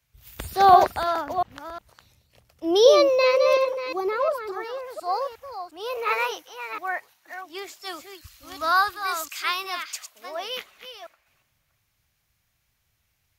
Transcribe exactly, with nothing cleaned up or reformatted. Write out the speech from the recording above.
So, uh, uh, me and Nene, when I was three years old, me and Nene were used to love this kind of toy.